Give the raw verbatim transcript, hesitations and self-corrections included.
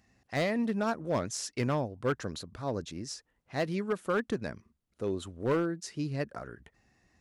And not once in all Bertram's apologies had he referred to them, those words he had uttered.